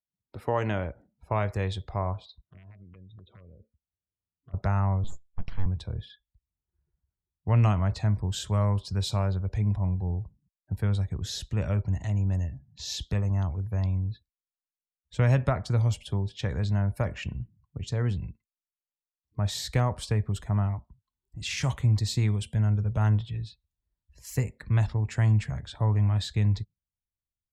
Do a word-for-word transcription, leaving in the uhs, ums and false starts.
Before I know it, five days have passed and I haven't been to the toilet. My bowels are comatose. One night my temple swells to the size of a ping pong ball and feels like it will split open at any minute, spilling out with veins. So I head back to the hospital to check there's no infection, which there isn't. My scalp staples come out. It's shocking to see what's been under the bandages. Thick metal train tracks holding my skin together.